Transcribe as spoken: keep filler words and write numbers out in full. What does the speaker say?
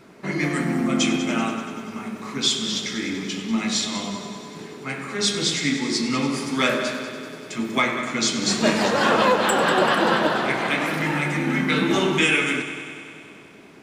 I remember much about My Christmas Tree, which is my song. My Christmas tree was no threat to white Christmas lights. I, I, can, I can remember a little bit of it.